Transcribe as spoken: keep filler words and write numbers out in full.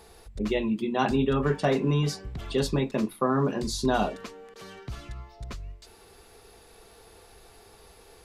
Again, you do not need to over tighten these, just make them firm and snug.